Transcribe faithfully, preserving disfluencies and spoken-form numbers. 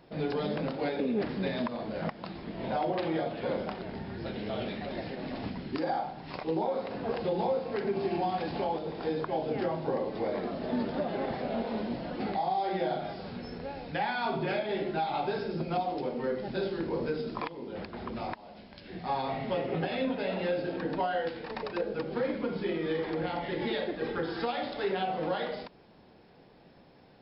And the resident Wednesday stands on there. Now what are we up to? Yeah. The lowest the lowest frequency one is called is called the jump rope wave. Ah yes. Now Dave, now this is another one where this record this is a little different, but not much. Uh, but the main thing is it requires the, the frequency that you have to hit to precisely have the right